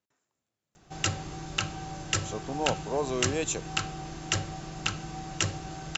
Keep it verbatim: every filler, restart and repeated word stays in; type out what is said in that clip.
Шатунов, розовый вечер.